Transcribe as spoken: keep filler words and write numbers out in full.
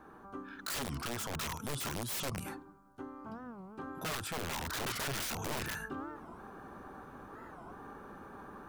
可以追溯到一九一七年。过去老城山的守夜人